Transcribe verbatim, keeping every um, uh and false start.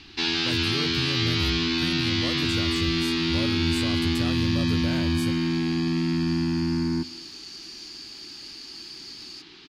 Like European linen, premium luggage options, buttery soft Italian leather bags,